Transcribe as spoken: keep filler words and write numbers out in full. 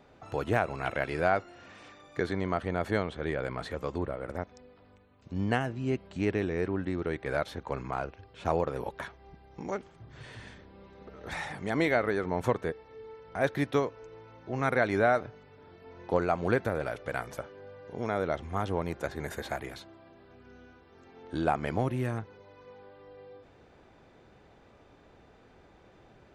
apoyar una realidad que sin imaginación sería demasiado dura, ¿verdad? Nadie quiere leer un libro y quedarse con mal sabor de boca. Bueno, mi amiga Reyes Monforte ha escrito una realidad con la muleta de la esperanza, una de las más bonitas y necesarias. La memoria